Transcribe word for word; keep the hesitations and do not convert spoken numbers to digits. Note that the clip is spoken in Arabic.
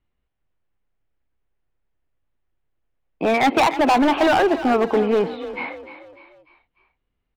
يعني انا في اكله بعملها حلوه قوي بس ما باكلهاش.